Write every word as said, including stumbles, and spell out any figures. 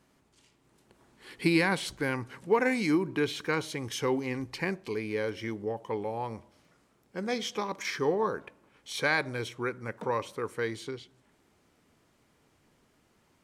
He asked them, "What are you discussing so intently as you walk along?" And they stopped short, sadness written across their faces.